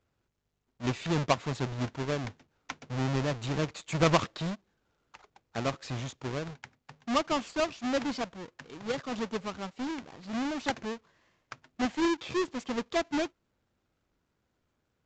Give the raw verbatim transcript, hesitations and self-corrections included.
Les filles aiment parfois s'habiller pour elles. Mais on est là direct. Tu vas voir qui? Alors que c'est juste pour elles. Moi, quand je sors, je mets des chapeaux. Et hier, quand j'étais voir un film, bah, j'ai mis mon chapeau. Ma fille crise parce qu'il y avait quatre mecs.